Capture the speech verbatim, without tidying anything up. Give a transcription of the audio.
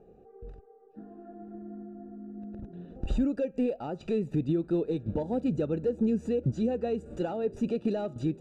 शुरू करते हैं आज के इस वीडियो को एक बहुत ही जबरदस्त न्यूज से। जी हाँ गाइस, त्राव एफसी के खिलाफ जीत